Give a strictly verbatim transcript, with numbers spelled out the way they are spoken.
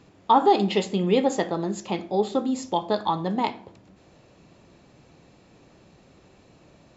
Other interesting river settlements can also be spotted on the map.